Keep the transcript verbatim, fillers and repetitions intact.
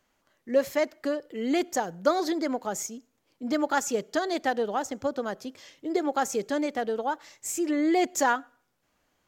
le fait que l'État, dans une démocratie, une démocratie est un état de droit, ce n'est pas automatique, une démocratie est un état de droit si l'État